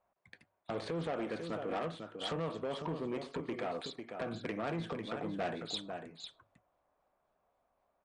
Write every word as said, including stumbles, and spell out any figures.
Els seus hàbitats naturals són els boscos humits tropicals, tant primaris com secundaris.